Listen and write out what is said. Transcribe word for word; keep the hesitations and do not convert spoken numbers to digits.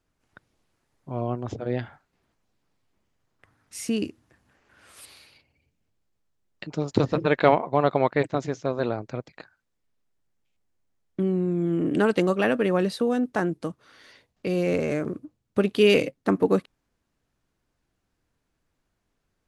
Oh, no sabía. Sí, Entonces tú estás cerca, bueno, ¿como qué distancia estás de la Antártica? mm, no lo tengo claro, pero igual le suben tanto. Eh, porque tampoco es